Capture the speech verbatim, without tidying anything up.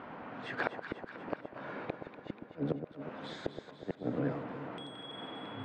去看去看去看去看，这这这这这这这